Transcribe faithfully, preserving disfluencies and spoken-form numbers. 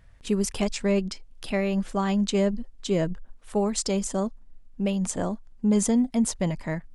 She was ketch-rigged, carrying flying jib, jib, fore staysail, mainsail, mizzen, and spinnaker.